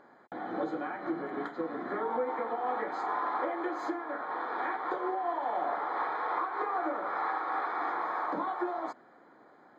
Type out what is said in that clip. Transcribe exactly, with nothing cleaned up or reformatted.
Wasn't activated until the third week of August. Into center, at the wall. Another. Pablo.